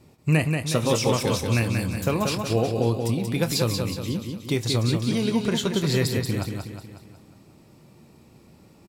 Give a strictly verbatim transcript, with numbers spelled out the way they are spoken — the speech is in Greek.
Ναι, ναι, σε αυτό το podcast. Ναι, ναι, ναι. Θέλω να σου πω ότι πήγα στη Θεσσαλονίκη και η Θεσσαλονίκη είχε λίγο περισσότερη ζέστη από την Αθήνα.